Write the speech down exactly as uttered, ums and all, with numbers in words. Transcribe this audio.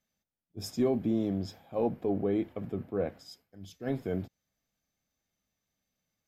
The steel beams held the weight of the bricks and strengthened